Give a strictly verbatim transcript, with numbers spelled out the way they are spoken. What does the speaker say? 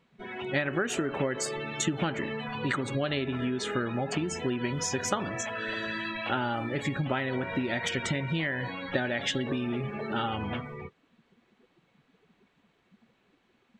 Anniversary records two hundred equals one eighty used for multis, leaving six summons. Um, if you combine it with the extra ten here, that would actually be um,